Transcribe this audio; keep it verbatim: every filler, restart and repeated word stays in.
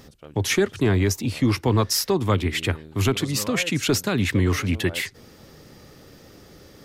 Od sierpnia jest ich już ponad sto dwadzieścia. W rzeczywistości przestaliśmy już liczyć.